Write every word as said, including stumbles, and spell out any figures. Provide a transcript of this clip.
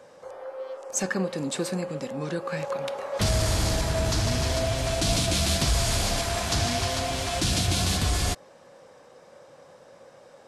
사카모토는 조선의 군대를 무력화할 겁니다.